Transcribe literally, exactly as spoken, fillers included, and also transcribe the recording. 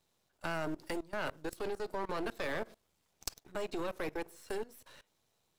Um, and yeah, this one is a gourmand affair by Dua Fragrances.